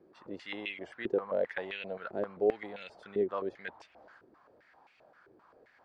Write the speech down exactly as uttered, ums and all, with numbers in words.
ich nicht je gespielt habe in meiner Karriere, nur mit einem Bogey und das Turnier, glaube ich, mit